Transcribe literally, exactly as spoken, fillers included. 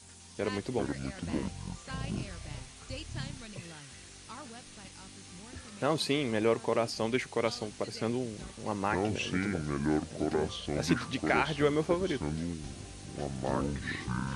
Era muito bom. Não, sim, melhora o coração, deixa o coração parecendo um, uma máquina. Não, sim, melhora o coração. Esse de cardio é meu favorito. Uma máquina.